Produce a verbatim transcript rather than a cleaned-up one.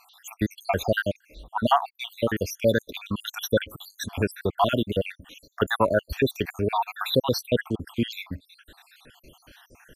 not very aesthetic because the body there, but more artistic as well. So aesthetically pleasing.